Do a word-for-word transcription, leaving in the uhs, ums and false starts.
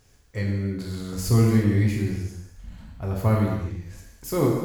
and solving your issues as a family. So